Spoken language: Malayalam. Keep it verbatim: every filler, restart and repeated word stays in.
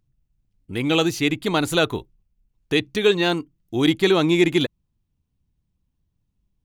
നിങ്ങൾ അത് ശരിക്ക് മനസ്സിലാക്കൂ. തെറ്റുകൾ ഞാൻ ഒരിക്കലും അംഗീകരിക്കില്ല.